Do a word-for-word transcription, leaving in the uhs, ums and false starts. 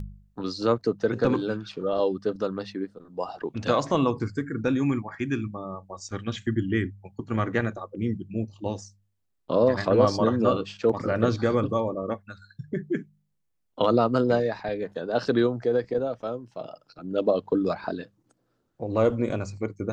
بالظبط، انت وبتركب اللانش بقى وتفضل ماشي بيه في البحر انت وبتاع. اصلا لو تفتكر ده اليوم الوحيد اللي ما ما سهرناش فيه بالليل من كتر ما رجعنا تعبانين بنموت خلاص. اه يعني احنا ما خلاص، ما نمنا رحنا، ما شكرا كده. طلعناش جبل بقى ولا رحنا. ولا عملنا اي حاجه، كان اخر يوم كده كده فاهم، فخدنا بقى كله رحلات. والله يا ابني انا سافرت